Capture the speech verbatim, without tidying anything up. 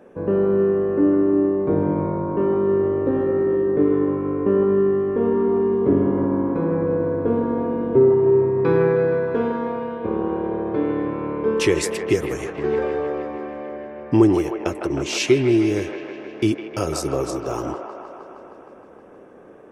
Часть первая. Мне отмщение и аз воздам.